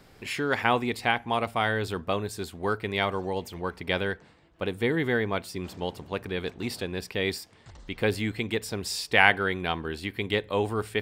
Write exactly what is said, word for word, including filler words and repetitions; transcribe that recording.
sure how the attack modifiers or bonuses work in the Outer Worlds and work together, but it very, very much seems multiplicative, at least in this case, because you can get some staggering numbers. You can get over fifty